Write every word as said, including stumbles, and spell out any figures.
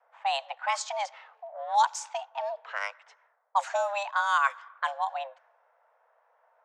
faith. The question is, what's the impact of who we are and what we